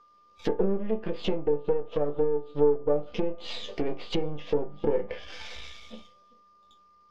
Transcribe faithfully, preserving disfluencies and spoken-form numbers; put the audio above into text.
The early Christian desert travelers wore baskets to exchange for bread.